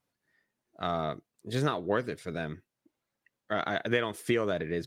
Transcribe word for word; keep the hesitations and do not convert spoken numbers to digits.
uh, it's just not worth it for them. I, they don't feel that it is